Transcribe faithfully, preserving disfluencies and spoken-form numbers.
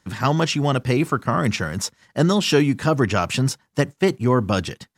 of how much you want to pay for car insurance, and they'll show you coverage options that fit your budget.